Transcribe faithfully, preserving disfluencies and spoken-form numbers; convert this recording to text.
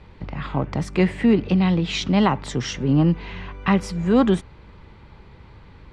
der Haut das Gefühl, innerlich schneller zu schwingen, als würdest